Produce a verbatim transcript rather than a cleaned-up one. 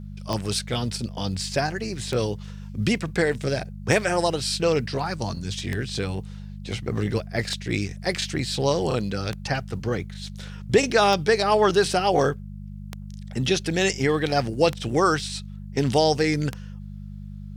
of Wisconsin on Saturday, so be prepared for that. We haven't had a lot of snow to drive on this year, so just remember to go extra, extra slow and uh, tap the brakes. Big, uh, big hour this hour. In just a minute here, we're going to have What's Worse involving